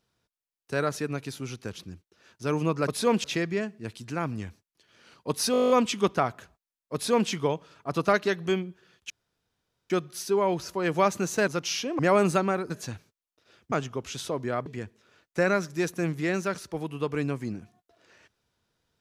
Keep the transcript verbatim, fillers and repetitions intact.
Teraz jednak jest użyteczny. Zarówno dla odsyłam Ciebie, jak i dla mnie. Odsyłam Ci go tak. Odsyłam Ci go, a to tak, jakbym Ci odsyłał swoje własne serce. Zatrzymam. Miałem zamiar mać go przy sobie, aby teraz, gdy jestem w więzach z powodu dobrej nowiny.